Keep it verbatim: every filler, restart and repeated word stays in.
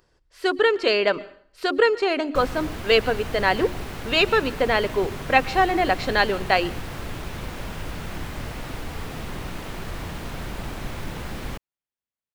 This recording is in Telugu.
శుభ్రం చేయడం. శుభ్రం చేయడం కోసం వేప విత్తనాలు. వేప విత్తనాలకు ప్రక్షాళన లక్షణాలు ఉంటాయి.